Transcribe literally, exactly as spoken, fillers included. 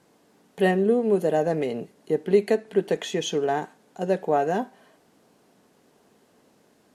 Pren-lo moderadament i aplica't protecció solar adequada